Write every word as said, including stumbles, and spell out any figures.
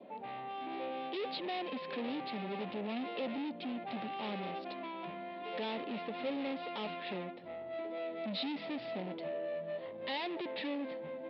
Each man is created with a divine ability to be honest. God is the fullness of truth. Jesus said, "I am the truth.